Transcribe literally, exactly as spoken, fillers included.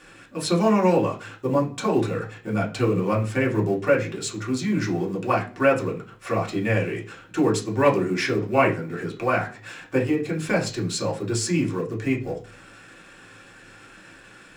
Of Savonarola, the monk told her, in that tone of unfavourable prejudice which was usual in the black brethren, frati neri, towards the brother who showed white under his black, that he had confessed himself a deceiver of the people.